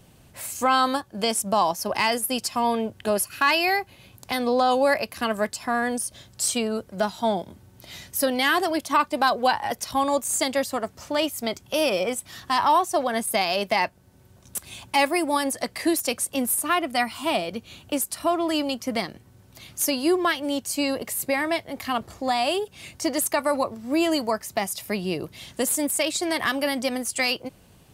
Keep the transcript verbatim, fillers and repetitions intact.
from this ball. So as the tone goes higher and lower, it kind of returns to the home. So now that we've talked about what a tonal center sort of placement is, I also want to say that everyone's acoustics inside of their head is totally unique to them. So you might need to experiment and kind of play to discover what really works best for you. The sensation that I'm going to demonstrate